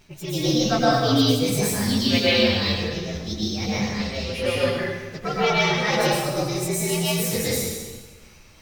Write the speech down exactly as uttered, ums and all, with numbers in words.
The following is a Sunday radio. The program highlights local businesses and services.